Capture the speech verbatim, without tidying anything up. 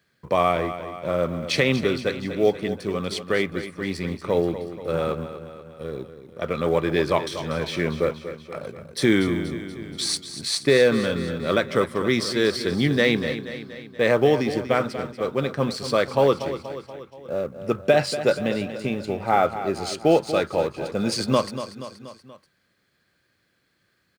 by um, chambers that you walk into and are sprayed with freezing cold, um, uh, I don't know what it is, oxygen, I assume, but uh, to STEM and electrophoresis and you name it. They have all these advancements, but when it comes to psychology, uh, the best that many teams will have is a sports psychologist, and this is not